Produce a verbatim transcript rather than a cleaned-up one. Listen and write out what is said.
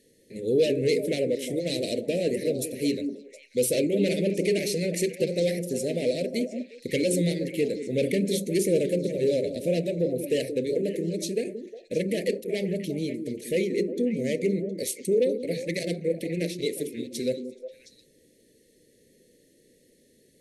يعني هو انه يقفل على برشلونه على ارضها دي حاجه مستحيله، بس قال لهم انا عملت كده عشان انا كسبت ثلاثة واحد في الذهاب على ارضي، فكان لازم اعمل كده، وما ركنتش توليسا ولا ركنت طياره، قفلها ضربه مفتاح. ده بيقول لك الماتش ده رجع ايتو يعمل باك يمين، انت متخيل ايتو مهاجم اسطوره راح رجع لك باك يمين عشان يقفل في الماتش ده.